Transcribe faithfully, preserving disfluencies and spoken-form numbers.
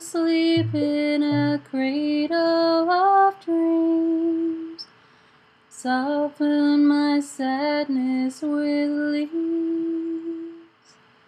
Sleep in a cradle of dreams, soften my sadness with leaves.